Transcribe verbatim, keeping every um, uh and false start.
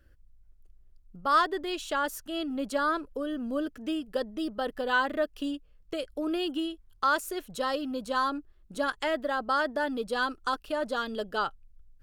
बाद दे शासकें निजाम उल मुल्क दी गद्दी बरकरार रक्खी ते उ'नें गी आसिफ जाही निजाम जां हैदराबाद दा निजाम आखेआ जान लग्गा।